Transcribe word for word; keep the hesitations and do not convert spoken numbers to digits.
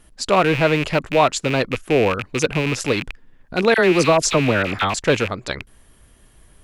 Stoddard, having kept watch the night before, was at home asleep, and Larry was off somewhere in the house treasure hunting.